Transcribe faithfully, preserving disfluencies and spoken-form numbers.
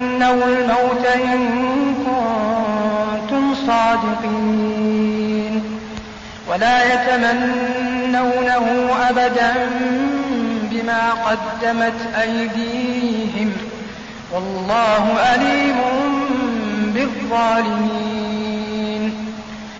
الموت إن كنتم صادقين ولا يتمنونه أبدا بما قدمت أيديهم والله أليم بالظالمين